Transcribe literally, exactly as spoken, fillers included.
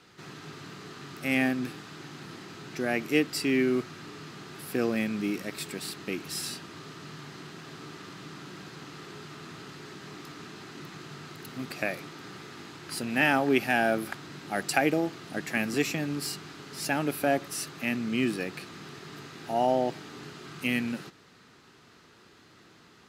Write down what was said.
and drag it to fill in the extra space. Okay, so now we have our title, our transitions, sound effects, and music all in